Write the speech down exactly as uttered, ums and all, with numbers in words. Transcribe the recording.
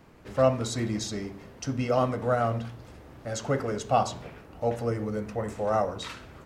from the C D C to be on the ground as quickly as possible, hopefully within twenty-four hours.